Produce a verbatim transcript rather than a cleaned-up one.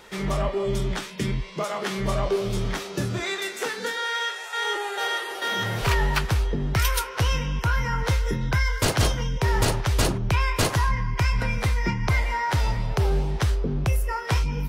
Bada boom, bada boom, bada boom.